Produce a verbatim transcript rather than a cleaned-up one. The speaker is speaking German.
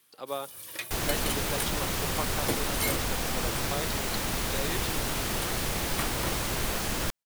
aber ich weiß nicht, ob ihr vielleicht schon mal einen Podcast gehört habt, das ist aber das zweite Welt.